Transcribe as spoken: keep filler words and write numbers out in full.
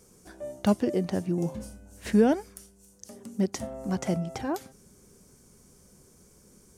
Doppelinterview führen mit Martha Nita.